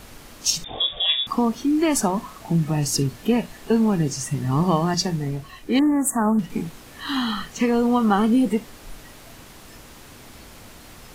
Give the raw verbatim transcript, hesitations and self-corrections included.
더 힘내서 공부할 수 있게 응원해주세요 하셨네요. 일사오님 제가 응원 많이 해드